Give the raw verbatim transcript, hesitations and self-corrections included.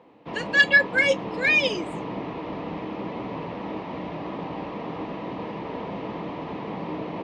The thunder break freeze!